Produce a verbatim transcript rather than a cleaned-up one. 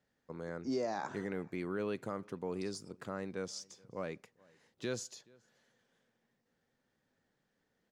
Oh, man. Yeah. You're going to be really comfortable. He is the kindest. Like, just...